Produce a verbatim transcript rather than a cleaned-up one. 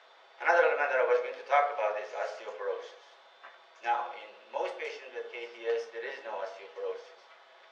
Another element that I was going to talk about is osteoporosis. Now, in most patients with K T S, there is no osteoporosis.